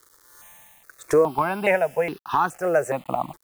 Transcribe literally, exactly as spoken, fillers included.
குழந்தைகளை போய் ஹாஸ்டல்ல சேர்த்தலாமா?